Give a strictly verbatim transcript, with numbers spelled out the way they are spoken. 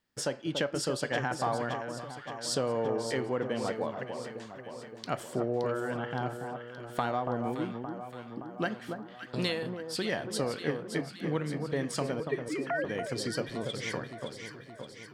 It's like each episode's like a half hour, so it would have been like what, like a four and a half, five hour movie length. Yeah. So yeah, so it, it, it wouldn't have been something that today because these episodes are short.